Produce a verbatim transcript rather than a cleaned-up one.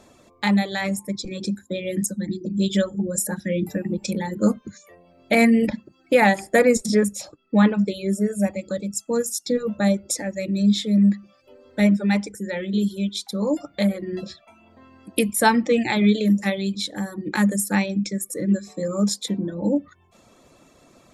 analyzed the genetic variants of an individual who was suffering from vitiligo. And yeah, that is just one of the uses that I got exposed to. But as I mentioned, bioinformatics is a really huge tool, and it's something I really encourage um, other scientists in the field to know.